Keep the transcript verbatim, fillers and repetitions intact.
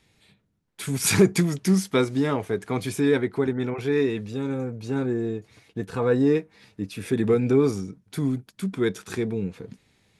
Tout se tout tout se passe bien, en fait. Quand tu sais avec quoi les mélanger et bien bien les les travailler et que tu fais les bonnes doses, tout tout peut être très bon, en fait.